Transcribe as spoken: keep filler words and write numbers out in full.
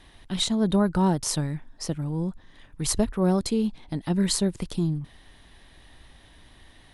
"I shall adore God, sir," said Raoul, "respect royalty, and ever serve the king."